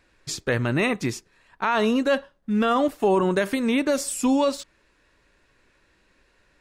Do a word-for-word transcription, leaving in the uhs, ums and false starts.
permanentes, ainda não foram definidas suas